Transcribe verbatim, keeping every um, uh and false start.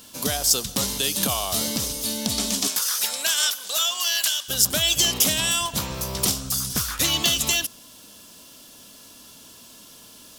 Graphs a birthday card. Not blowing up his bank account.